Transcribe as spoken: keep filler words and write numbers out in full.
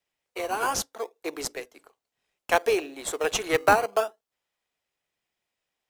Era aspro e bisbetico. Capelli, sopracciglia e barba